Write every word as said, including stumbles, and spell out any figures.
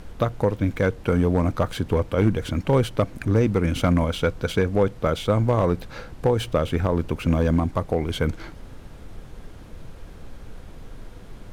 ottaa kortin käyttöön jo vuonna kaksituhattayhdeksäntoista Labourin sanoessa, että se voittaessaan vaalit poistaisi hallituksen ajaman pakollisen